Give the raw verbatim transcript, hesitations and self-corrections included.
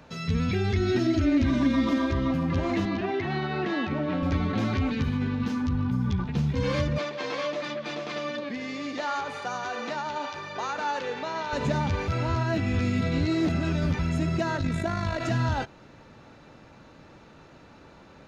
Biasanya para remaja hari ini sekali saja